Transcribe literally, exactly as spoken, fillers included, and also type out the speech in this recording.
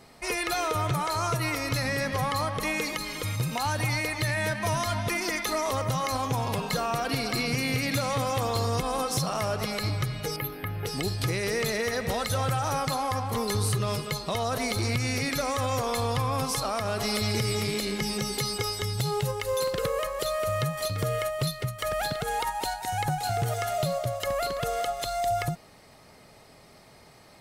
मारिले बटी मारिले बटी क्रोध मन जारिल सारी मुखे भज राम कृष्ण हरिल सारी